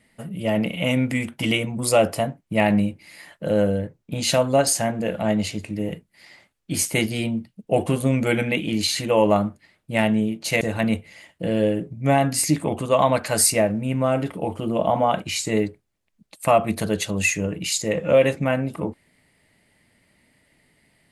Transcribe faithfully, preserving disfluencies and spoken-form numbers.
Yani en büyük dileğim bu zaten. Yani e, inşallah sen de aynı şekilde istediğin, okuduğun bölümle ilişkili olan yani çevre hani e, mühendislik okudu ama kasiyer, mimarlık okudu ama işte fabrikada çalışıyor, işte öğretmenlik